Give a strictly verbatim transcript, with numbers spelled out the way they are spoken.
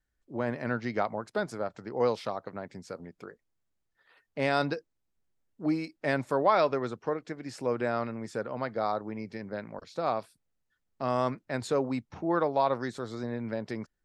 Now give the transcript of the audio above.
when energy got more expensive after the oil shock of nineteen seventy-three. And we, and for a while there was a productivity slowdown, and we said, oh my God, we need to invent more stuff. Um, and so we poured a lot of resources in inventing